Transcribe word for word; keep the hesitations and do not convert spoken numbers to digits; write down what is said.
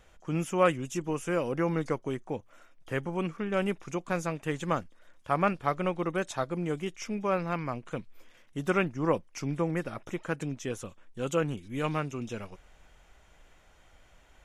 군수와 유지보수에 어려움을 겪고 있고 대부분 훈련이 부족한 상태이지만 다만 바그너 그룹의 자금력이 충분한 만큼 이들은 유럽, 중동 및 아프리카 등지에서 여전히 위험한 존재라고